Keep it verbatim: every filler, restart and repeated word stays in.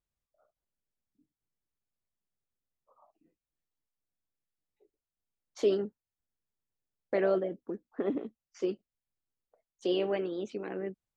Sí, pero Deadpool. Sí, sí, buenísima.